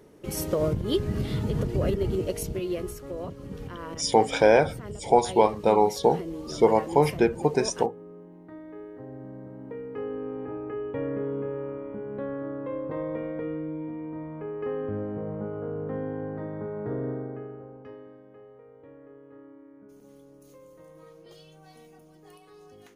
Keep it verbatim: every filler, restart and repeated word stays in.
Story. Ito po ay naging experience ko. Uh, Son frère, François d'Alençon, se rapproche des protestants.